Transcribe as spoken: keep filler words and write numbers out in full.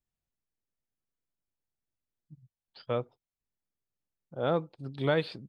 Krass. Ja, gleich.